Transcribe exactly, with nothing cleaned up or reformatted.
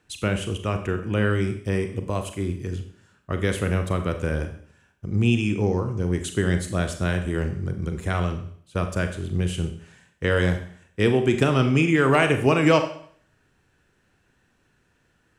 specialist. Doctor Larry A. Lebofsky is our guest right now. We're talking about the meteor that we experienced last night here in McAllen, South Texas Mission area. It will become a meteorite if one of y'all